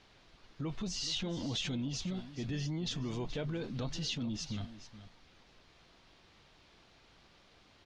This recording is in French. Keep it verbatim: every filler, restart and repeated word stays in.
L'opposition au sionisme est désignée sous le vocable d'antisionisme.